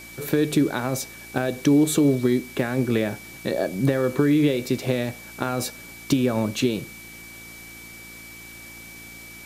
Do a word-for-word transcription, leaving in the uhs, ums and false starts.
referred to as uh, dorsal root ganglia. Uh, they're abbreviated here as D R G.